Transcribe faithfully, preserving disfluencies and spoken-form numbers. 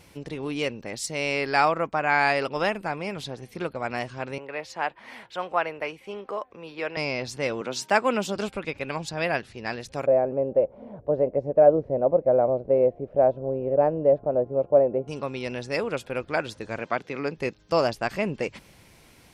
contribuyentes. El ahorro para el Govern también, o sea, es decir, lo que van a dejar de ingresar son cuarenta y cinco millones de euros. Está con nosotros porque queremos saber al final esto realmente, pues en qué se traduce, ¿no? Porque hablamos de cifras muy grandes cuando decimos cuarenta y cinco millones de euros, pero claro, esto hay que repartirlo entre toda esta gente.